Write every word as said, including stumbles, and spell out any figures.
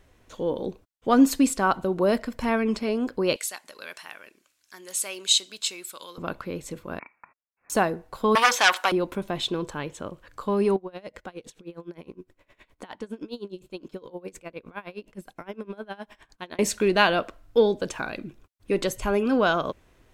at all. Once we start the work of parenting, we accept that we're a parent, and the same should be true for all of our creative work. So, call yourself by your professional title. Call your work by its real name. That doesn't mean you think you'll always get it right, because I'm a mother and I screw that up all the time. You're just telling the world